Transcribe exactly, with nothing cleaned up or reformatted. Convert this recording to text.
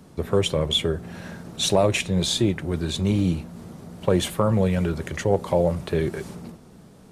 The first officer slouched in his seat with his knee placed firmly under the control column to